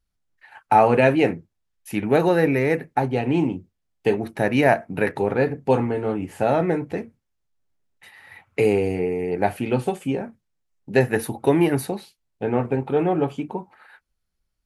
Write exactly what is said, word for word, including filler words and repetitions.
Ahora bien, si luego de leer a Giannini te gustaría recorrer pormenorizadamente eh, la filosofía desde sus comienzos, en orden cronológico,